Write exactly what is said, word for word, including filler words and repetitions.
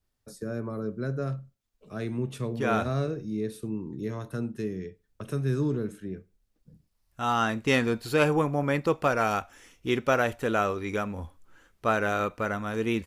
la ciudad de Mar del Plata hay mucha Ya. humedad y es un, y es bastante, bastante duro el frío. Ah, entiendo. Entonces es buen momento para ir para este lado, digamos, para, para Madrid.